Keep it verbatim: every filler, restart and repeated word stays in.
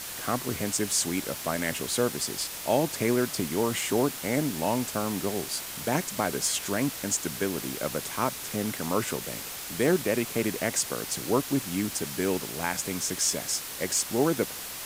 comprehensive suite of financial services, all tailored to your short and long-term goals. Backed by the strength and stability of a top ten commercial bank, their dedicated experts work with you to build lasting success. Explore the